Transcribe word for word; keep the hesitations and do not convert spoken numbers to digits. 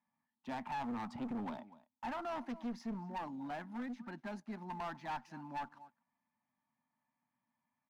Jack Kavanaugh, take it away. I don't know if it gives him more leverage, but it does give Lamar Jackson more